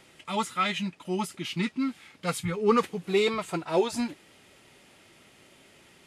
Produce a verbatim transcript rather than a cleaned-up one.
ausreichend groß geschnitten, dass wir ohne Probleme von außen